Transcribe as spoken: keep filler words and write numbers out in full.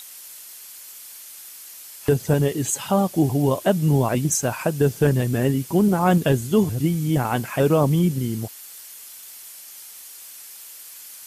حدثنا إسحاق هو ابن عيسى حدثنا مالك عن الزهري عن حرام بن